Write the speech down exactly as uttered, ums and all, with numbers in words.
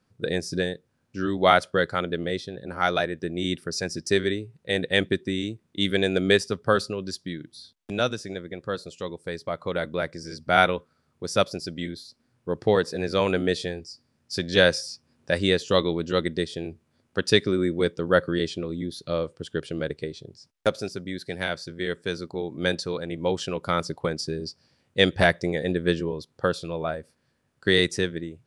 The incident drew widespread condemnation and highlighted the need for sensitivity and empathy, even in the midst of personal disputes. Another significant personal struggle faced by Kodak Black is his battle with substance abuse. Reports and his own admissions suggest that he has struggled with drug addiction, particularly with the recreational use of prescription medications. Substance abuse can have severe physical, mental, and emotional consequences, impacting an individual's personal life, creativity,